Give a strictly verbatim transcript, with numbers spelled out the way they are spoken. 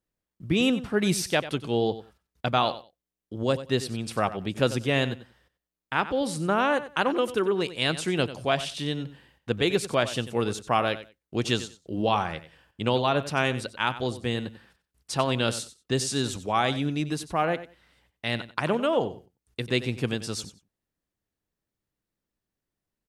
being pretty skeptical about what this means for Apple, because again, Apple's not, I don't know if they're really answering a question, the biggest question for this product, which is why. You know, a lot of times Apple's been telling us this is why you need this product, and I don't know if they can convince us